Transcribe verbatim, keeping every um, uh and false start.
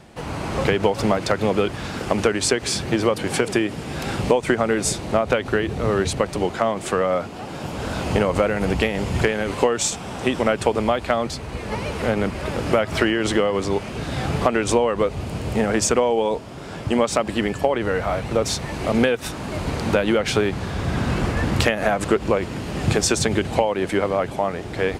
Okay, both in my technical ability. I'm thirty-six, he's about to be fifty. Low three hundreds, not that great of a respectable count for uh, you know, a veteran of the game. Okay, and of course, he, when I told him my count, and back three years ago I was hundreds lower, but you know, he said, oh, well, you must not be keeping quality very high. But that's a myth that you actually can't have good, like, consistent good quality if you have a high quantity, okay?